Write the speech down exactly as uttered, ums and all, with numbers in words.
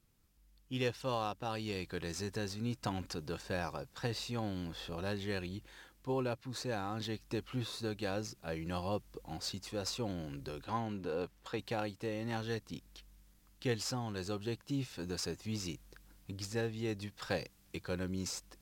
Il est fort à parier que les États-Unis tentent de faire pression sur l'Algérie pour la pousser à injecter plus de gaz à une Europe en situation de grande précarité énergétique. Quels sont les objectifs de cette visite? Xavier Dupré, économiste